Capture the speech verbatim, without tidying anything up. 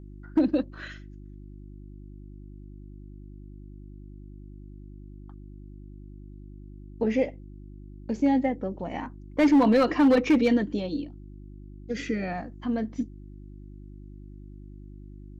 我是我现在在德国呀，但是我没有看过这边的电影，就是他们自